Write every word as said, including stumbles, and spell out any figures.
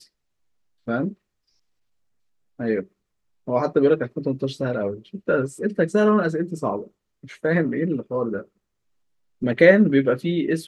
فاهم؟ ايوه. هو حتى بيقول لك ألفين وتمنتاشر سهل قوي، شفت اسئلتك سهله وانا اسئلتي صعبه. مش فاهم ايه الحوار ده. مكان بيبقى فيه